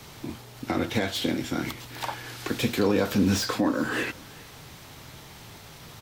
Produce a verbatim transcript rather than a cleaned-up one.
not attached to anything, particularly up in this corner.